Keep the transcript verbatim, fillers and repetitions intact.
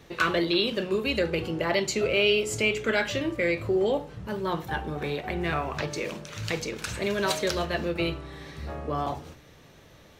Amélie, the movie, they're making that into a stage production. Very cool. I love that movie. I know, I do. I do. Does anyone else here love that movie? Well,